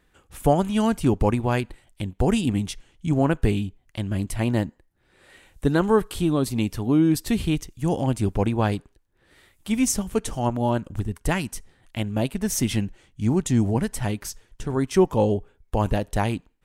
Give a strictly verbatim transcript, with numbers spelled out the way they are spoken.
Find the ideal body weight and body image you want to be and maintain it. The number of kilos you need to lose to hit your ideal body weight. Give yourself a timeline with a date and make a decision you will do what it takes to reach your goal by that date.